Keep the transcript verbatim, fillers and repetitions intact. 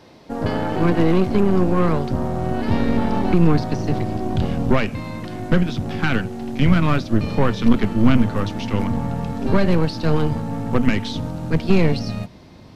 More than anything in the world. Be more specific. Right. Maybe there's a pattern. Can you analyze the reports and look at when the cars were stolen? Where they were stolen. What makes? What years?